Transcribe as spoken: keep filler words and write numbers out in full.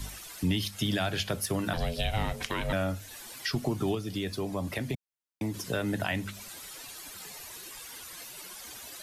nicht die Ladestation, also jede kleine Schuko-Dose, die jetzt irgendwo am Camping hängt, äh, mit ein.